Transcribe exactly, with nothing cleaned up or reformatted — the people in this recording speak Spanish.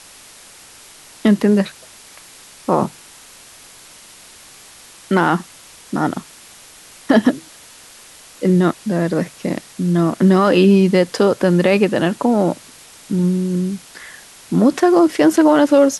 Entender. Oh, no, no, no. No, la verdad es que no, no, y de hecho tendría que tener como mm, mucha confianza con esa persona.